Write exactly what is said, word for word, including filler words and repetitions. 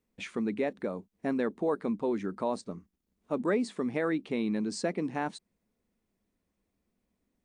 from the get-go, and their poor composure cost them. A brace from Harry Kane and a second half